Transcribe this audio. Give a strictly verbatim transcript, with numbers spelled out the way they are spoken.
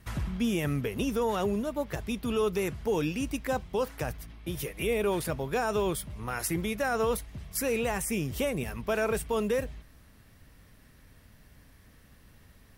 Bienvenido a un nuevo capítulo de Política Podcast. Ingenieros, abogados, más invitados, se las ingenian para responder